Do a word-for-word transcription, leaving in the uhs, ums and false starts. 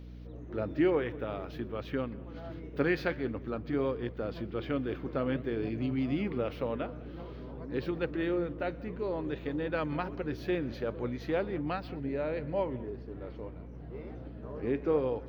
planteó esta situación, Tresa, que nos planteó esta situación de justamente de dividir la zona, es un despliegue táctico donde genera más presencia policial y más unidades móviles en la zona. Esto